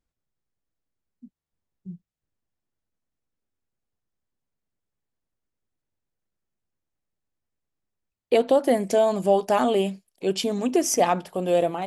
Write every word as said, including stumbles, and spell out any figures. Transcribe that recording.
Eu tô tentando voltar a ler. Eu tinha muito esse hábito quando eu era mais